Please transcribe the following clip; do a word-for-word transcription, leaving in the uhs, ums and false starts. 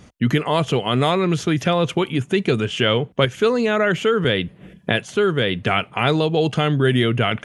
You can also anonymously tell us what you think of the show by filling out our survey at survey dot i love old time radio dot